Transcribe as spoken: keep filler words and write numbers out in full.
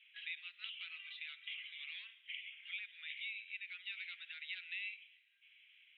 θύματα παραδοσιακών χωρών. Βλέπουμε εκεί είναι καμιά δεκαπενταριά νέοι